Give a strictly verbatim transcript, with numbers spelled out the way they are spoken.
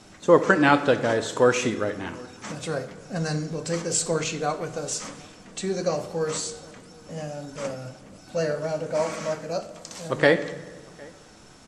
So we're printing out the guy's score sheet right now. That's right. And then we'll take this score sheet out with us to the golf course and uh, play a round of golf, mark it up. Okay.